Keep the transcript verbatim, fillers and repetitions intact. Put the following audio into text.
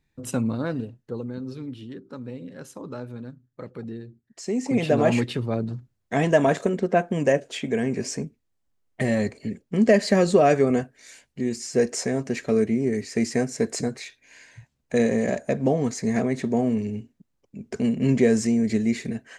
de semana, pelo menos um dia também é saudável, né? Para poder Sim, sim, ainda continuar mais, motivado. ainda mais quando tu tá com um déficit grande, assim. É, um déficit razoável, né? De setecentas calorias, seiscentas, setecentas. É, é bom, assim, é realmente bom um, um, um diazinho de lixo, né?